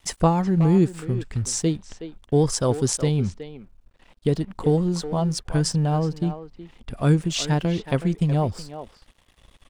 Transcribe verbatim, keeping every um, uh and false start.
is far removed from conceit or self-esteem, yet it causes one's personality to overshadow everything else.